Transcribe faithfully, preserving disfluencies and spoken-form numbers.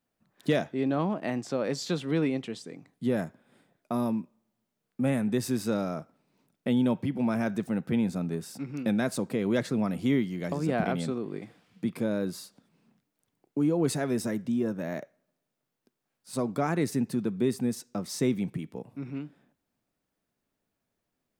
Yeah. You know? And so it's just really interesting. Yeah. Um, man, this is... Uh, and, you know, people might have different opinions on this. Mm-hmm. And that's okay. We actually want to hear you guys' oh, yeah, opinion. Absolutely. Because we always have this idea that... So God is into the business of saving people. Mm-hmm.